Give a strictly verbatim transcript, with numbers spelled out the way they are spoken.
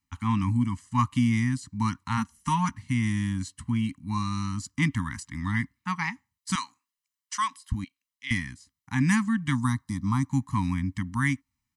I don't know who the fuck he is, but I thought his tweet was interesting, right? Okay. So, Trump's tweet is, I never directed Michael Cohen to break